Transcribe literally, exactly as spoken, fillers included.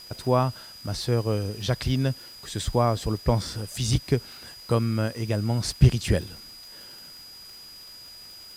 à toi, ma sœur Jacqueline, que ce soit sur le plan physique comme également spirituel.